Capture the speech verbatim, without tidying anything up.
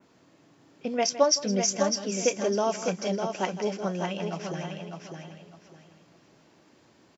In response to Miz Tan, he said the law of contempt applied both online and offline.